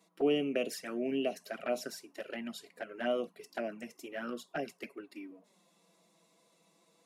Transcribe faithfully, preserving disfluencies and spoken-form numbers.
pueden verse aún las terrazas y terrenos escalonados que estaban destinados a este cultivo.